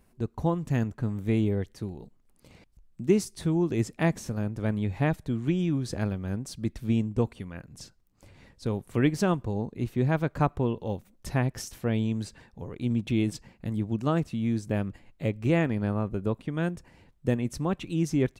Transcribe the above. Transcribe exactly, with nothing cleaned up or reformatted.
the content conveyor tool. This tool is excellent when you have to reuse elements between documents. So, for example, if you have a couple of text frames or images and you would like to use them again in another document, then it's much easier to